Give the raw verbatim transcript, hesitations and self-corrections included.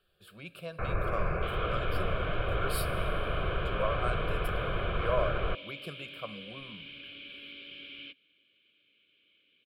is we can become person to our identity, who we are. We can become wooed